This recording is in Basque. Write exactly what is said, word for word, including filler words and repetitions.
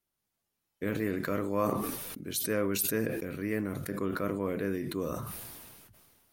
Herri Elkargoa, besteak beste, herrien arteko elkargoa ere deitua da.